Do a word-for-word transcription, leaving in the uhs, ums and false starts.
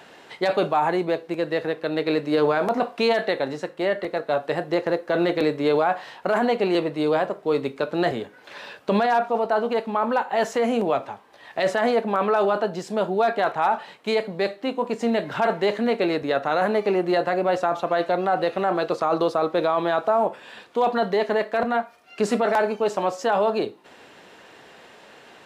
या कोई बाहरी व्यक्ति के देख रेख करने के लिए दिया हुआ है, मतलब केयर टेकर, जिसे केयर टेकर कहते हैं, देख रेख करने के लिए दिया हुआ है, रहने के लिए भी दिया हुआ है, तो कोई दिक्कत नहीं है। तो मैं आपको बता दूं कि एक मामला ऐसे ही हुआ था, ऐसा ही एक मामला हुआ था जिसमें हुआ क्या था कि एक व्यक्ति को किसी ने घर देखने के लिए दिया था, रहने के लिए दिया था कि भाई साफ सफाई करना, देखना, मैं तो साल दो साल पे गाँव में आता हूँ, तो अपना देख रेख करना, किसी प्रकार की कोई समस्या होगी